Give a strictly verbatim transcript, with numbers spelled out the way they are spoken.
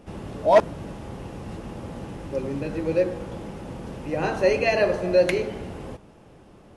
और बलविंदर जी बोले हाँ सही कह रहे हैं वसुंधरा जी।